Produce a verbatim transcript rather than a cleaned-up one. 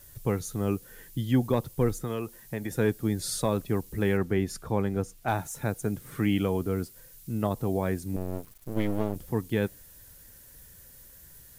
personal. You got personal and decided to insult your player base, calling us asshats and freeloaders. Not a wise move. We won't forget.